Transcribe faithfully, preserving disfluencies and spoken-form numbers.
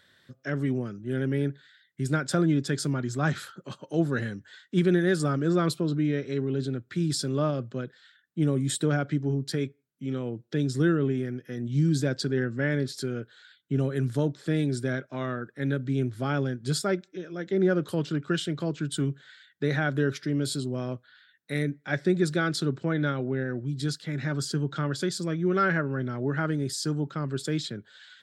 everyone. You know what I mean? He's not telling you to take somebody's life over him. Even in Islam, Islam is supposed to be a, a religion of peace and love, but you know, you still have people who take, you know, things literally and and use that to their advantage to, you know, invoke things that are end up being violent, just like like any other culture. The Christian culture too, they have their extremists as well. And I think it's gotten to the point now where we just can't have a civil conversation like you and I are having right now. We're having a civil conversation.